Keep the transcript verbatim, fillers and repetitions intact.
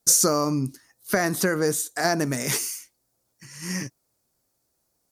some fan service anime.